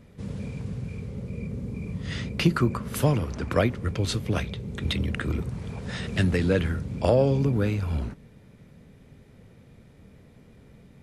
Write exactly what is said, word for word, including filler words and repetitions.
Kikuk followed the bright ripples of light, continued Kulu, and they led her all the way home.